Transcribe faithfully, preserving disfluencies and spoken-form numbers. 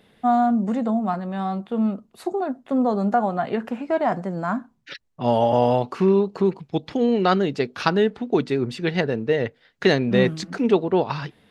아, 물이 너무 많으면 좀 소금을 좀 더 넣는다거나 이렇게 해결이 안 됐나? 어, 그, 그, 그 보통 나는 이제 간을 보고 이제 음식을 해야 되는데, 그냥 내 음. 즉흥적으로, 아,